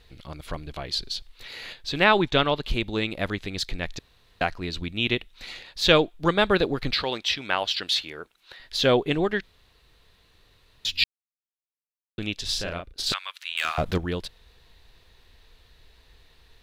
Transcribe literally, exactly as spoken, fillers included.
on the from devices. So now we've done all the cabling, everything is connected exactly as we need it. So remember that we're controlling two Malmstroms here. So in order to we need to set up some of the uh, the real